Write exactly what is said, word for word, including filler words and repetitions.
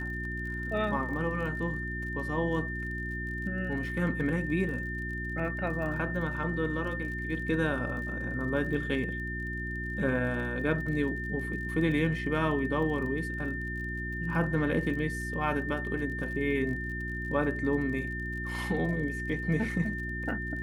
اه وعمال اقول انا تهت واصوت، مم. ومش كده مرايه كبيره، اه طبعا. لحد ما الحمد لله راجل كبير كده يعني الله يديه الخير آه جابني وف- وفضل يمشي بقى ويدور ويسأل مم. لحد ما لقيت الميس، وقعدت بقى تقول انت فين، وقالت لأمي وأمي مسكتني